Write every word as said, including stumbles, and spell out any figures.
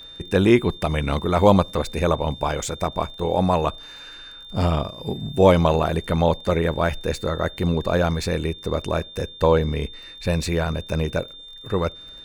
Sitten liikuttaminen on kyllä huomattavasti helpompaa, jos se tapahtuu omalla äh, voimalla, eli moottori ja vaihteisto ja kaikki muut ajamiseen liittyvät laitteet toimii sen sijaan, että niitä ruvet